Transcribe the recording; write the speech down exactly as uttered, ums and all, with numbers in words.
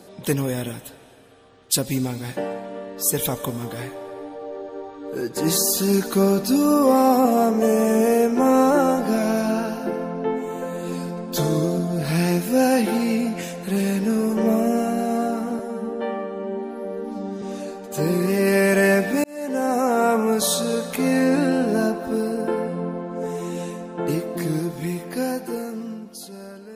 दिन हो या रात, जब भी मांगा है सिर्फ आपको मांगा है। जिसको दुआ में मांगा तू है वही रहनुमा, तेरे बिना मुश्किल अब एक भी कदम चल